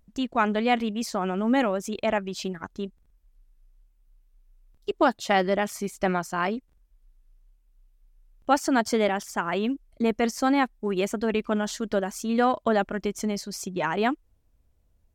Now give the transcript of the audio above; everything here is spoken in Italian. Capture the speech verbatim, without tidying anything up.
quando gli arrivi sono numerosi e ravvicinati. Chi può accedere al sistema S A I? Possono accedere al S A I le persone a cui è stato riconosciuto l'asilo o la protezione sussidiaria,